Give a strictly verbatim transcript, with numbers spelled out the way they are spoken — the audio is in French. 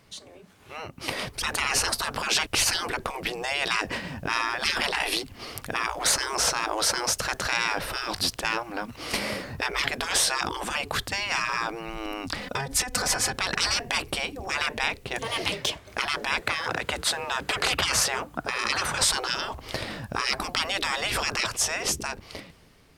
C'est intéressant, c'est un projet qui semble combiner la, euh, l'art et la vie euh, au sens, euh, au sens très très fort du terme. Là. Euh, Marie-Douce, euh, on va écouter euh, un titre, ça s'appelle À la Becquée ou À la Bec. À la Bec. À la Bec, hein, qui est une publication euh, à la fois sonore, euh, accompagnée d'un livre d'artiste.